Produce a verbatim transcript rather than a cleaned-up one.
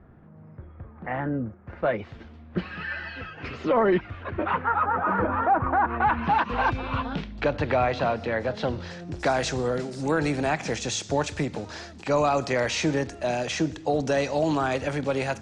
and faith. Sorry. Got the guys out there, got some guys who were, weren't even actors, just sports people. Go out there, shoot it, uh, shoot all day, all night. Everybody had